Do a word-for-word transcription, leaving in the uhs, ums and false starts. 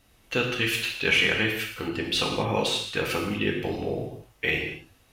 Später trifft der Sheriff an dem Sommerhaus der Familie Beaumont ein.